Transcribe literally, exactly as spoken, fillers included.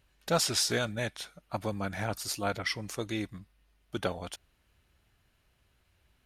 Das ist sehr nett, aber mein Herz ist leider schon vergeben, bedauerte